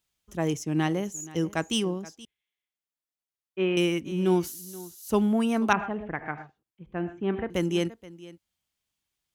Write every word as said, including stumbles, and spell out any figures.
tradicionales educativos eh, nos son muy en base al fracaso. Están siempre pendientes